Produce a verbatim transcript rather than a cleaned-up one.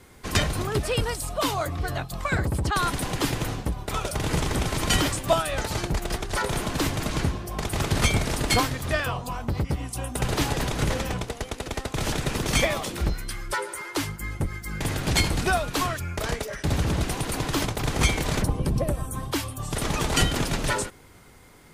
Blue team has scored for the first time. Expired. Target down. Kill. No mark.